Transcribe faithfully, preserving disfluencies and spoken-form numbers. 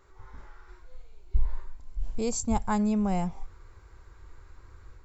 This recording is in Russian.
песня аниме